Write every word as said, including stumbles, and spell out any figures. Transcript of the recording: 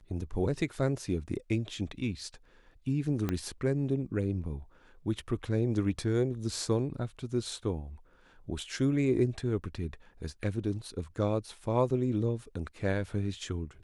In the poetic fancy of the ancient East, even the resplendent rainbow, which proclaimed the return of the sun after the storm, was truly interpreted as evidence of God's fatherly love and care for his children.